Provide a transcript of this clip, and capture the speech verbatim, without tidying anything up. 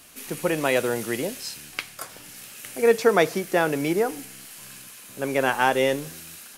to put in my other ingredients. I'm going to turn my heat down to medium, and I'm going to add in